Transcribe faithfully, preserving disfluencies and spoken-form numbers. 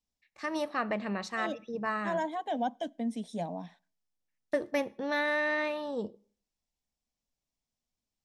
ถ้ามีความเป็นธรรมชาติให้พี่บ้างอ่ะแล้วถ้าเกิดว่าตึกเป็นสีเขียวอ่ะตึกเป็นไม้